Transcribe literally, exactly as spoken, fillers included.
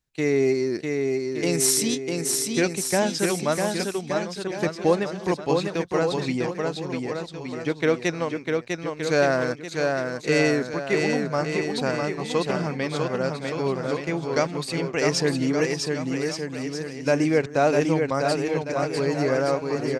que, que en sí, en sí, creo que cada ser humano, ser humano se pone un propósito para su vida, para su vida. Yo creo que no, yo creo que no, o sea, o sea, eh, porque un humano, o sea, nosotros al menos, ¿verdad? Lo que buscamos siempre es ser libre, es ser libre, ser libre. La libertad, la libertad, la libertad puede llegar a, puede